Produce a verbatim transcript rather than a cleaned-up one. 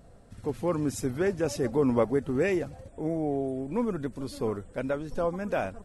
Conforme se vê, já chegou no Bagueto Veia o número de professores, cada vez está a aumentar.